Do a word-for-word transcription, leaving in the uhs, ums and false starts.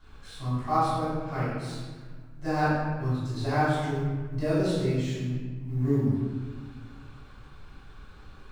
on Prospect Heights. That was disaster, devastation, ruin.